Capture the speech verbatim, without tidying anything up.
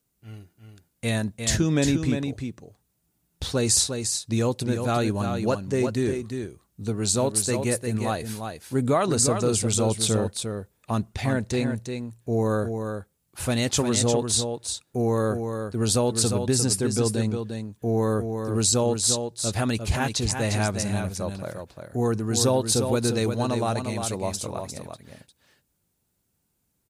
Mm-hmm. And, and too many too people, many people place, place the ultimate, the ultimate value, value on what, they, what do, they do, the results, the results they get, they in, get life, in life, regardless, regardless of those, of results, those results are, are on parenting, on parenting or, or financial, financial results, results or, or the results, the results of a business, of a business they're, building, they're building, or, or the results, results of how many, of catches, how many catches they have as an N F L player, N F L player, or the results, or the results of whether they won a lot of games or lost a lot of games.